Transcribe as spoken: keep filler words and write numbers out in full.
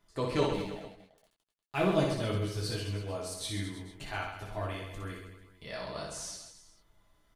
Go kill people. I would like to know whose decision it was to cap the party at three. Yeah, well, that's